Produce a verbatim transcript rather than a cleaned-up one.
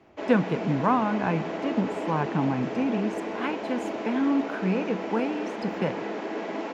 Don't get me wrong, I didn't slack on my duties. I just found creative ways to fit